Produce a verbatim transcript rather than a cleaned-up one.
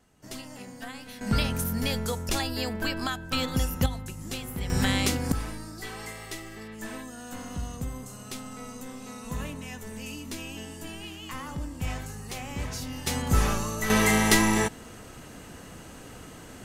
Next nigga playing with my feelings gon' be missing, man. Boy, never leave me. I will never let you go.